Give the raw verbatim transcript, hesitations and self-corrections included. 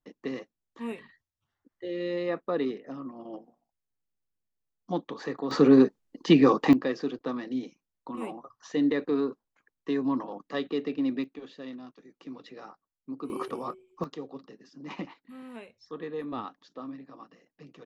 ってて、はい。で、やっぱり、あの、もっと成功する事業を展開するために、こはい。の戦略っていうものを体系的に勉強したいなという気持ちがむくむくとわえ湧き起こってですね、ー、はい。それでまあ、ちょっとアメリカまで勉強